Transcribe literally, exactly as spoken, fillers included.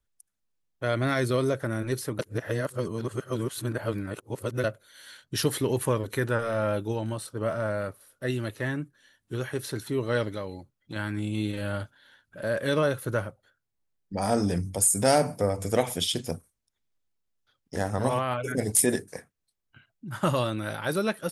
فانا عايز اقول لك انا نفسي بجد الحقيقه في حلول في حلول بسم الله حوالين الكوفه ده يشوف له اوفر كده جوه مصر بقى في اي مكان يروح يفصل فيه ويغير جو يعني. آه، آه، ايه رايك في دهب؟ معلم، بس ده بتطرح في الشتاء، يعني هنروح اه انا نتسلق. اه انا عايز اقول لك